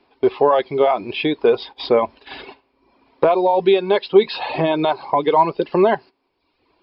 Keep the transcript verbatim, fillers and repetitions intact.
before I can go out and shoot this. So that'll all be in next week's, and uh, I'll get on with it from there.